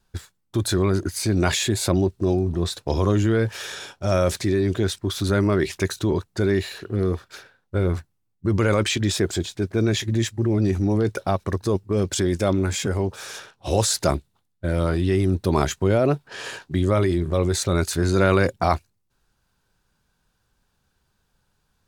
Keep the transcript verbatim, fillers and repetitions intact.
tu civilizaci naši samotnou dost ohrožuje. V týdeníku je spoustu zajímavých textů, o kterých by bude lepší, když si je přečtete, než když budu o nich mluvit, a proto přivítám našeho hosta. Je jim Tomáš Pojar, bývalý velvyslanec v Izraeli a